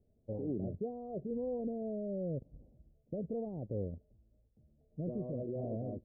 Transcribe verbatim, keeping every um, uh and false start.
Oh, ciao Simone, ben trovato. Non ciao, ci sei, ragazzi.